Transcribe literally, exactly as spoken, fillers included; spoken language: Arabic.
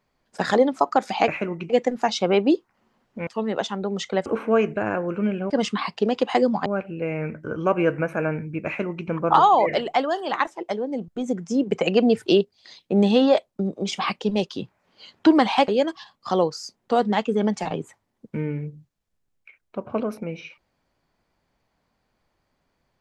فخلينا نفكر في حاجه حلو جدا تنفع شبابي، هم ما يبقاش عندهم مشكله في الاوف وايت بقى، واللون اللي هو مش محكماكي بحاجه معينه. هو الابيض مثلا بيبقى حلو جدا برضه. اه الالوان اللي عارفه الالوان البيزك دي بتعجبني في ايه؟ ان هي مش محكماكي، طول ما الحاجه معينه خلاص تقعد معاكي زي ما انت عايزه. امم طب خلاص ماشي.